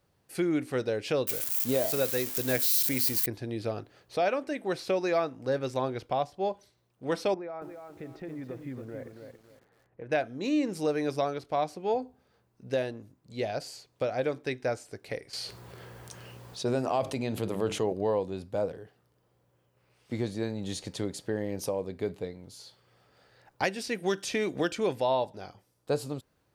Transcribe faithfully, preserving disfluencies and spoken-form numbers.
food for their children. Yeah. So that they the next species continues on. So I don't think we're solely on live as long as possible. We're solely on continue, continue the human race. race. If that means living as long as possible, then yes, but I don't think that's the case. So then opting in for the virtual world is better. Because then you just get to experience all the good things. I just think we're too we're too evolved now. That's what I'm